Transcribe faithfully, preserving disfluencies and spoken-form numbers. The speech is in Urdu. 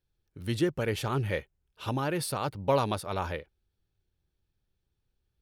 وجے پریشان ہے، ہمارے ساتھ بڑا مسئلہ ہے۔